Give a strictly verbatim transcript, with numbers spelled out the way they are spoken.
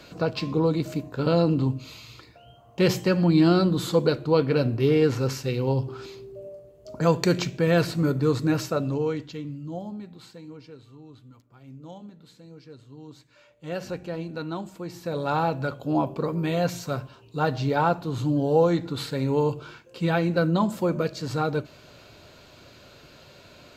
está te glorificando, testemunhando sobre a tua grandeza, Senhor. É o que eu te peço, meu Deus, nesta noite, em nome do Senhor Jesus, meu Pai, em nome do Senhor Jesus, essa que ainda não foi selada com a promessa lá de Atos um, oito, Senhor, que ainda não foi batizada